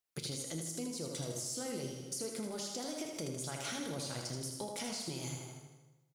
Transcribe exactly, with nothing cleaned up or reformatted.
and spins your clothes slowly so it can wash delicate things like hand wash items or cashmere.